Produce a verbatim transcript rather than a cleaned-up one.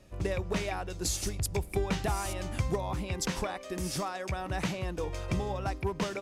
their way out of the streets before dying. Raw hands cracked and dry around a handle, more like Roberto